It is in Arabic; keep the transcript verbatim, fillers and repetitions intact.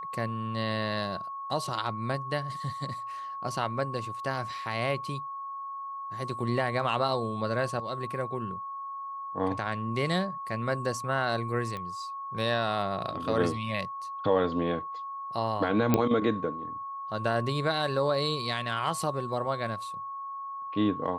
كان آه، أصعب مادة أصعب مادة شفتها في حياتي، حياتي كلها جامعة بقى ومدرسة وقبل كده كله. كانت اه. عندنا كان مادة اسمها algorithms، اللي هي الجوريزم. خوارزميات. خوارزميات. مع اه. انها مهمه جدا يعني. ده دي بقى اللي هو ايه، يعني عصب البرمجة نفسه. اكيد اه.